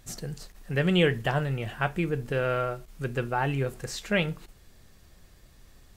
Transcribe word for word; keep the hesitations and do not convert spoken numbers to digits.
instance. And then when you're done and you're happy with the with the value of the string,